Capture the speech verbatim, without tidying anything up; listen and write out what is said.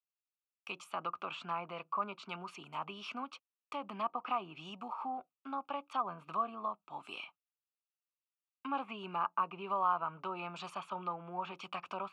Keď sa doktor Schneider konečne musí nadýchnuť, Ted na pokraji výbuchu, no predsa len zdvorilo povie. Mrzí ma, ak vyvolávam dojem, že sa so mnou môžete takto rozprávať.